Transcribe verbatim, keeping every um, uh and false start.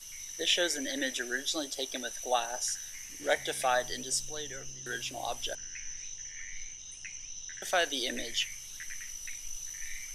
This shows an image originally taken with glass, rectified and displayed over the original object. Rectify the image.